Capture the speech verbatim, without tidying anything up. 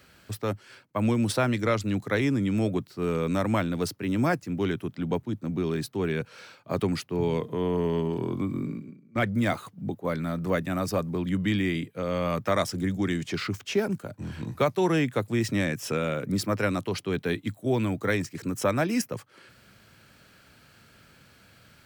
Просто, по-моему, сами граждане Украины не могут э, нормально воспринимать, тем более тут любопытна была история о том, что э, на днях, буквально два дня назад, был юбилей э, Тараса Григорьевича Шевченко, угу. который, как выясняется, несмотря на то, что это икона украинских националистов,